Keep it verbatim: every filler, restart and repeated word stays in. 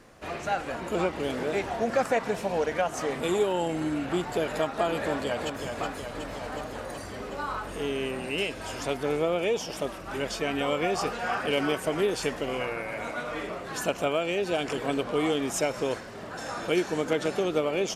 Salve. Cosa prende? Eh, un caffè per favore, grazie. E io un bitter Campari con ghiaccio. E niente, sono stato a Varese, sono stato diversi anni a Varese e la mia famiglia è sempre stata a Varese, anche quando poi io ho iniziato, poi io come calciatore da Varese